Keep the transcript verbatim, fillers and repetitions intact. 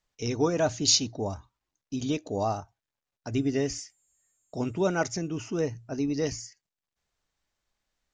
Egoera fisikoa, hilekoa, adibidez, kontuan hartzen duzue, adibidez?